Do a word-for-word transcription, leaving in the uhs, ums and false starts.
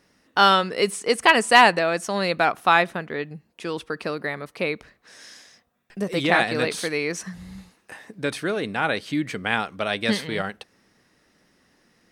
Um, it's it's kind of sad though. It's only about five hundred joules per kilogram of CAPE that they yeah, calculate for these. That's really not a huge amount, but I guess Mm-mm. we aren't